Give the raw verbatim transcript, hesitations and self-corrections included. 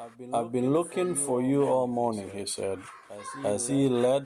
"I've been looking for you all morning," he said, as he led